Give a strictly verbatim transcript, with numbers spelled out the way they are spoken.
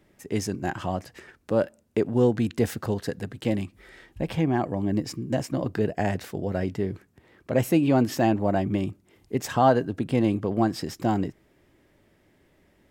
It isn't that hard, but it will be difficult at the beginning. That came out wrong, and it's that's not a good ad for what I do. But I think you understand what I mean. It's hard at the beginning, but once it's done, it